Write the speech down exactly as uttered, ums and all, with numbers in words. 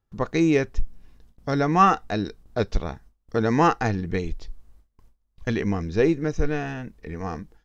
بقية علماء الأترة، علماء أهل البيت، الإمام زيد مثلا، الإمام